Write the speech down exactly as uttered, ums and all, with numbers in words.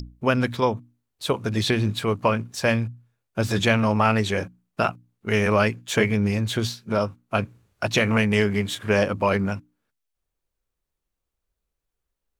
when the club took the decision to appoint Tim as the general manager, that really like triggered the interest. Well, I, I genuinely knew he was a great appointment.